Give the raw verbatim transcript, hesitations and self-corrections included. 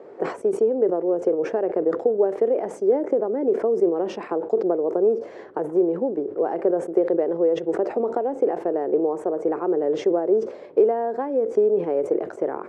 تحسيسهم بضرورة المشاركة بقوة في الرئاسيات لضمان فوز مرشح القطب الوطني عزيمي هوبي. وأكد صديقي بأنه يجب فتح مقرات الأفلان لمواصلة العمل الجواري إلى غاية نهاية الاقتراع.